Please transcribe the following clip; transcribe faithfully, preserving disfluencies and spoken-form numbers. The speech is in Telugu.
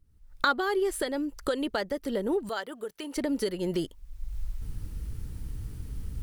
అబార్యసనం కొన్ని పద్ధతులను వారు గుర్తించడం జరిగింది.